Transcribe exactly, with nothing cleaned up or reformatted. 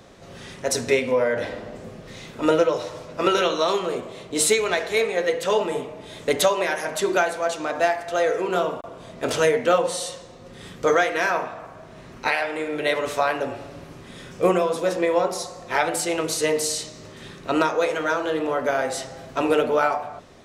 That's a big word. I'm a little, I'm a little lonely. You see, when I came here, they told me, they told me I'd have two guys watching my back, player uno and player dos. But right now, I haven't even been able to find them. Uno was with me once, I haven't seen him since. I'm not waiting around anymore, guys. I'm gonna go out